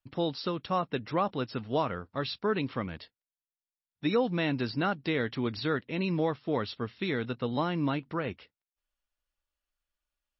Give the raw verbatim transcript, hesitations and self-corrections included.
pulled so taut that droplets of water are spurting from it. The old man does not dare to exert any more force for fear that the line might break.